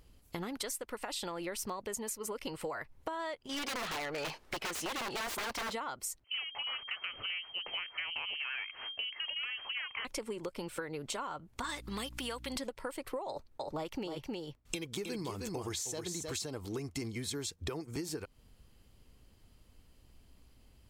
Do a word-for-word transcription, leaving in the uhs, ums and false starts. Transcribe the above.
And I'm just the professional your small business was looking for. But you didn't hire me because you didn't use LinkedIn Jobs. Actively looking for a new job, but might be open to the perfect role. Like me. Like me. In a given, In a month, given month, over seventy percent of LinkedIn users don't visit